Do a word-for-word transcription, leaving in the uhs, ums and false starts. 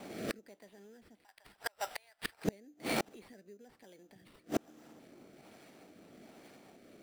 Croquetes en unes safates de paper absorbent i serviu-les calentes.